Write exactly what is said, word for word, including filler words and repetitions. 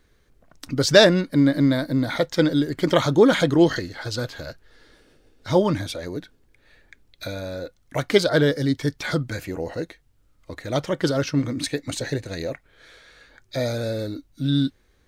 بس ذن ان ان ان حتى اللي كنت راح اقولها حق روحي حزتها، هونها سعود، أه ركز على اللي تحبه في روحك، اوكي، لا تركز على شو مستحيل يتغير. أه